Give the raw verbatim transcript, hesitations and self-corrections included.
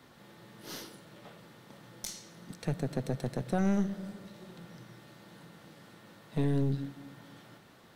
Ta ta ta ta ta ta ta. And